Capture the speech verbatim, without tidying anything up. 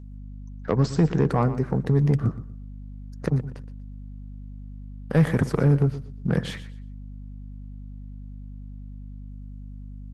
فبصيت لقيته عندي فقمت مديله. كمل. آخر سؤال. ماشي.